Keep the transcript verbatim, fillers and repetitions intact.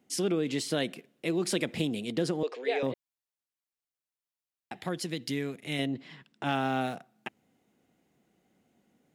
It's literally just like, it looks like a painting. It doesn't look real. Yeah. Parts of it do. And uh,